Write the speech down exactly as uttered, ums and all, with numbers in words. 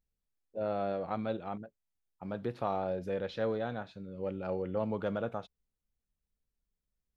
آه، عمال عمال عمال بيدفع زي رشاوي يعني عشان، ولا او اللي هو مجاملات عشان.